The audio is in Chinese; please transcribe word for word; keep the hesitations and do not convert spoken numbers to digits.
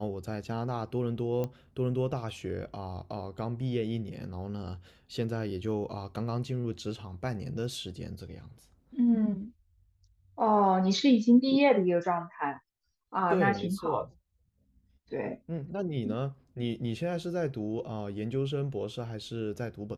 然后我在加拿大多伦多多伦多大学啊啊刚毕业一年，然后呢现在也就啊刚刚进入职场半年的时间这个样子。嗯，哦，你是已经毕业的一个状态啊，对，那没错。挺好的。对。嗯，那你呢？你你现在是在读啊、研究生、博士，还是在读本